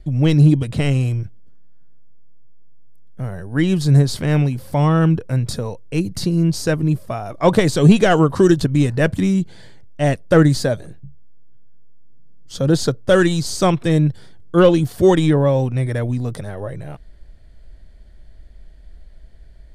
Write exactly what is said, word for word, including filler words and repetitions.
when he became. All right, Reeves and his family farmed until eighteen seventy-five. Okay, so he got recruited to be a deputy at thirty-seven. So this is a thirty-something, early forty-year-old nigga that we looking at right now.